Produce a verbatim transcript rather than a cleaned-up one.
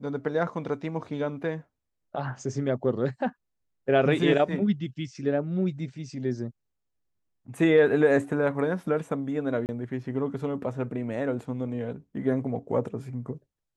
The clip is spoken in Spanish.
donde peleabas contra Timo Gigante. Ah, ese sí me acuerdo. Era, re- Sí, era sí. muy difícil, era muy difícil ese. Sí, el, el- este, las guardianes solares también era bien difícil. Creo que solo me pasé el primero, el segundo nivel. Y quedan como cuatro o cinco.